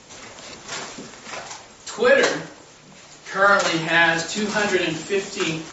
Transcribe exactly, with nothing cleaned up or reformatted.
Twitter currently has two hundred fifty